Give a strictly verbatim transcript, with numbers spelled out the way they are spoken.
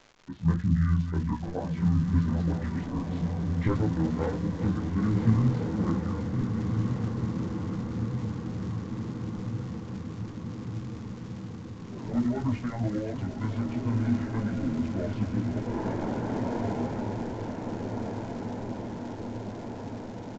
This mentioned use has different opportunities based on what you're experiencing. Check out the Radical Physics video series right here. When you understand the laws of physics, then anything is possible.